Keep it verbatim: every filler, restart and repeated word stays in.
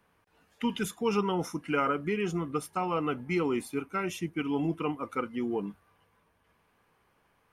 Тут из кожаного футляра бережно достала она белый, сверкающий перламутром аккордеон.